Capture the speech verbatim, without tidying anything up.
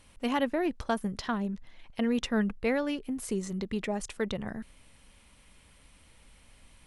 They had a very pleasant time, and returned barely in season to be dressed for dinner.